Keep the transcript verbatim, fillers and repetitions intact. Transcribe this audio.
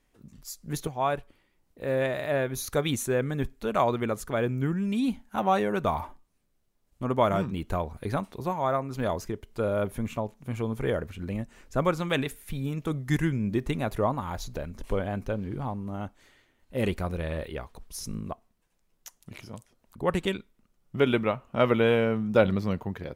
hvis du har eh, hvis du skal vise minutter da, og du vil at det skal være null ni, ja, hva gjør du da? Når du bare har et nitall, ikke sant? Og så har han liksom JavaScript-funksjoner for å gjøre de forskjellige tingene. Så det er bare sånn veldig fint og grundig ting. Jeg tror han er student på N T N U, han Erik André Jacobsen da. Ikke sant? God artikkel. Veldig bra. Det er veldig deilig med sånne konkrete